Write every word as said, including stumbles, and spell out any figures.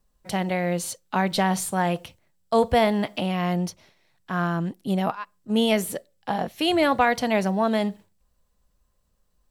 Bartenders are just like open and, um, you know, me as a female bartender, as a woman,